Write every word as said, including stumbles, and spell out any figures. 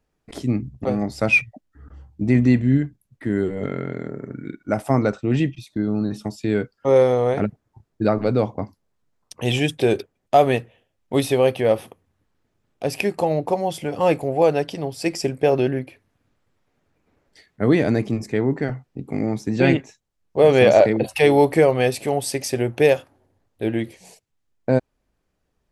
Anakin, Ouais. en sachant dès le début que euh, la fin de la trilogie, puisqu'on est censé euh, Ouais, ouais, à la ouais. c'est Dark Vador, quoi. Et juste. euh, Ah, mais. Oui, c'est vrai que. à f- Est-ce que quand on commence le un et qu'on voit Anakin, on sait que c'est le père de Luke? Ah oui, Anakin Skywalker, et qu'on sait Oui. direct, Ouais, c'est mais un euh, Skywalker. Skywalker, mais est-ce qu'on sait que c'est le père de Luke?